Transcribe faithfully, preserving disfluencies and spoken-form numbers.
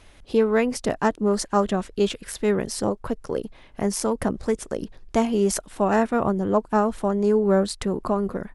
He wrings the utmost out of each experience so quickly and so completely that he is forever on the lookout for new worlds to conquer.